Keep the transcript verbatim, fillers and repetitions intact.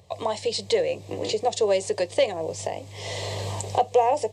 what my feet are doing, mm-hmm. which is not always a good thing, I will say. A blouse, a